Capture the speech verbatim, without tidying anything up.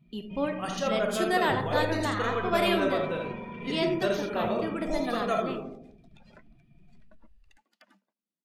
ഇപ്പോൾ ലക്ഷങ്ങൾ അളക്കാനുള്ള ആപ്പ് വരെയുണ്ട്. എന്തൊക്കെ കണ്ടുപിടുത്തങ്ങളാണല്ലേ!